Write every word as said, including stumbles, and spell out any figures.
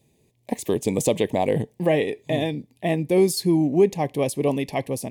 experts in the subject matter. Right. Mm. And and those who would talk to us would only talk to us on